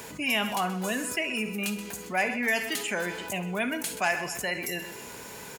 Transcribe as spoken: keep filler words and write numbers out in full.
p m on Wednesday evening right here at the church, and women's Bible study is